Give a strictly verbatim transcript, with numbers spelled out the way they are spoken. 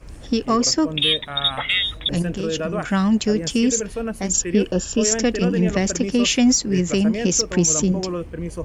He also engaged in ground duties as he assisted in investigations within his precinct.